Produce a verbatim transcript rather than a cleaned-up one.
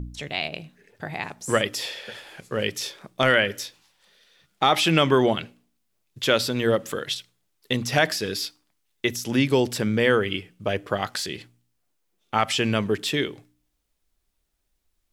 yesterday, perhaps. Right, right. All right. Option number one. Justin, you're up first. In Texas, it's legal to marry by proxy. Option number two.